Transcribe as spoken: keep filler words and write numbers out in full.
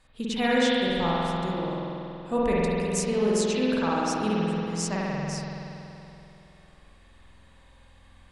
He cherished the thought of the duel, hoping to conceal its true cause even from his seconds.